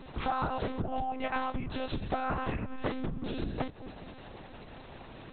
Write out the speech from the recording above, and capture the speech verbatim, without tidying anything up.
California, I'll be just fine.